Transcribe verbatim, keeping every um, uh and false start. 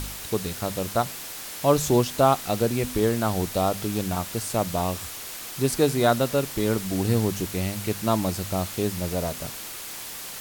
کو دیکھا کرتا اور سوچتا اگر یہ پیڑ نہ ہوتا تو یہ ناقص سا باغ جس کے زیادہ تر پیڑ بوڑھے ہو چکے ہیں کتنا مضحکہ خیز نظر آتا۔